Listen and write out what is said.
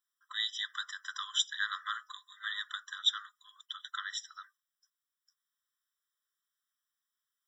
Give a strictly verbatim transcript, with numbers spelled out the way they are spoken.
kõigi õpetajate tausta ei anna märku, kui mõni õpetaja on saanud kohutult karistada.